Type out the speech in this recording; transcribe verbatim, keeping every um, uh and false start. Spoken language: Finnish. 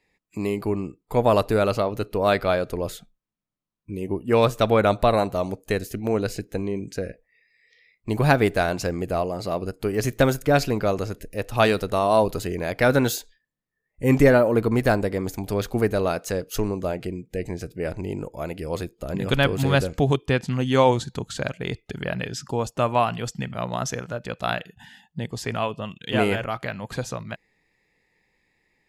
niin kuin kovalla työllä saavutettu aika jo tulossa. Niin kuin, joo, sitä voidaan parantaa, mutta tietysti muille sitten niin se niin kuin hävitään sen, mitä ollaan saavutettu. Ja sitten tämmöiset Gaslyn kaltaiset, että hajotetaan auto siinä. Ja käytännössä, en tiedä oliko mitään tekemistä, mutta voisi kuvitella, että se sunnuntainkin tekniset viat niin ainakin osittain niin johtuu ne, siitä. Mun mielestä puhuttiin, että se on jousitukseen liittyviä, niin se kuulostaa vaan just nimenomaan siltä, että jotain niin kuin siinä auton jälleenrakennuksessa on me.